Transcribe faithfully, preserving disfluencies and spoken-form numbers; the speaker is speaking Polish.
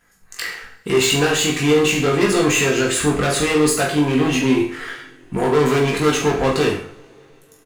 Jeśli nasi klienci dowiedzą się, że współpracujemy z takimi ludźmi, mogą wyniknąć kłopoty.